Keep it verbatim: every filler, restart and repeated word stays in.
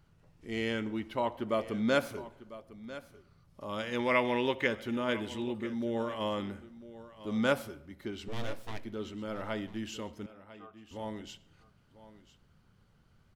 and we talked about the method. Uh, and what I want to look at tonight is a little bit more on the method, because I think it doesn't matter how you do something, as long as